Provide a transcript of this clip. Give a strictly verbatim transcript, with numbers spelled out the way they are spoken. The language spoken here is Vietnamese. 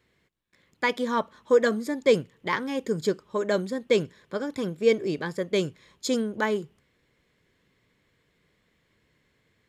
Tại kỳ họp, Hội đồng Nhân dân tỉnh đã nghe Thường trực Hội đồng Nhân dân tỉnh và các thành viên Ủy ban nhân dân tỉnh trình bày